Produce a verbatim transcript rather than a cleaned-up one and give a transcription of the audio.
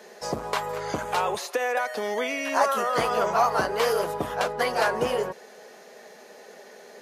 I was dead, I can read. I keep thinking about my niggas. I think I need it.